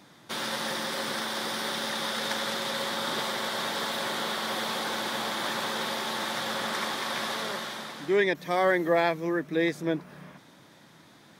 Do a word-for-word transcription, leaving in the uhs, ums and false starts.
Doing a tar and gravel replacement.